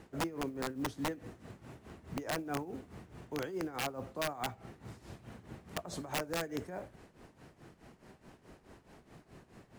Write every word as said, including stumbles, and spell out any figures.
كبير من المسلم بأنه أعين على الطاعة فأصبح ذلك